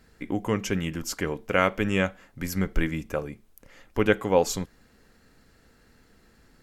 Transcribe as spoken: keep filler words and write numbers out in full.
Pri ukončení ľudského trápenia by sme privítali. Poďakoval som